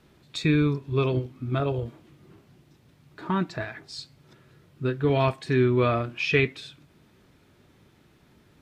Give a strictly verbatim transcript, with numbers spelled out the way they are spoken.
two little metal contacts that go off to uh, shaped